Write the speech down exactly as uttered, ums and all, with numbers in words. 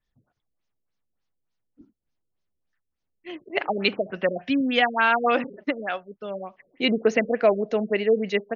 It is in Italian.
Ho iniziato terapia, ho avuto io dico sempre che ho avuto un periodo di gestazione